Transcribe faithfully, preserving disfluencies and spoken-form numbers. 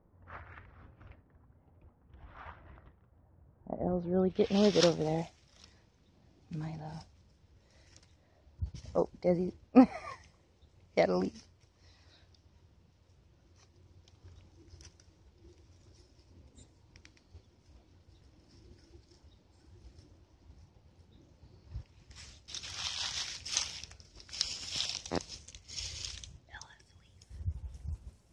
That Elle's really getting with it over there. Milo. Oh, Desi. Gotta leave.